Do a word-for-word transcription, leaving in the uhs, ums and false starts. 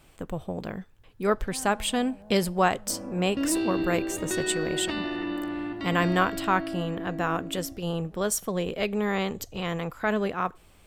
the beholder. Your perception is what makes or breaks the situation. And I'm not talking about just being blissfully ignorant and incredibly op-